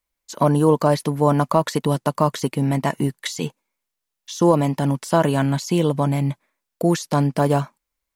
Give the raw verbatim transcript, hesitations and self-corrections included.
on julkaistu vuonna kaksituhattakaksikymmentäyksi. Suomentanut Sarjanna Silvonen, kustantaja